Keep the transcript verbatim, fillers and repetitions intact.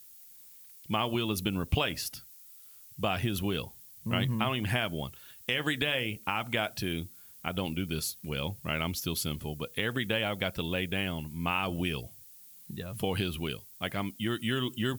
My will has been replaced by his will, right? Mm-hmm. I don't even have one. Every day I've got to, I don't do this well, right? I'm still sinful, but every day I've got to lay down my will yeah. for his will. Like I'm, you're, you're, you're